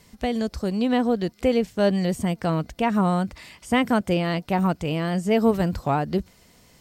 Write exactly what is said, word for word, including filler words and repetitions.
Appelle notre numéro de téléphone le cinquante quarante cinquante et un quarante et un zéro vingt-trois.